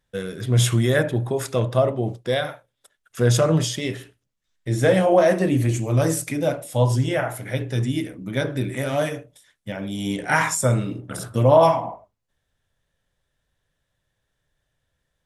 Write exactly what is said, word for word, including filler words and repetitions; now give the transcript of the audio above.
مشويات وكفته وطرب وبتاع في شرم الشيخ. ازاي هو قادر يفيجوالايز كده، فظيع في الحته دي بجد الاي اي. يعني احسن اختراع.